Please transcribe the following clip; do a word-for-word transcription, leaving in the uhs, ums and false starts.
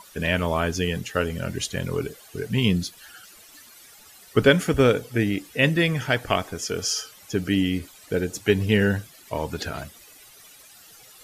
and analyzing it and trying to understand what it, what it means. But then for the, the ending hypothesis to be that it's been here all the time.